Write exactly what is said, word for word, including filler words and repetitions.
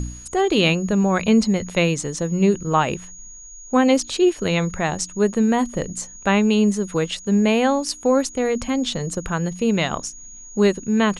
Studying the more intimate phases of newt life, one is chiefly impressed with the methods by means of which the males force their attentions upon the females, with mat